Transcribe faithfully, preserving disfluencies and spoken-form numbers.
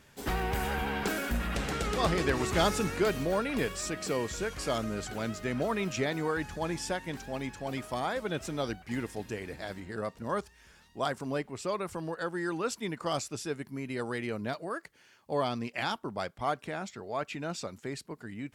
Well, hey there, Wisconsin. Good morning. It's six oh six on this Wednesday morning, January twenty-second, twenty twenty-five, and it's another beautiful day to have you here up north, live from Lake Wissota, from wherever you're listening across the Civic Media Radio Network, or on the app, or by podcast, or watching us on Facebook or YouTube.